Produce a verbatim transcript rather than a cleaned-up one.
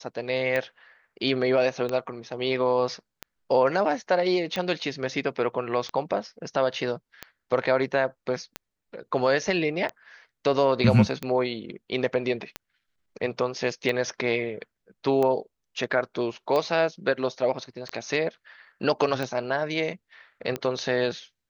a tener y me iba a desayunar con mis amigos o nada más estar ahí echando el chismecito, pero con los compas estaba chido. Porque ahorita, pues, como es en línea, todo, Ujú. digamos, es muy independiente. Entonces tienes que tú checar tus cosas, ver los trabajos que tienes que hacer, no conoces a nadie, entonces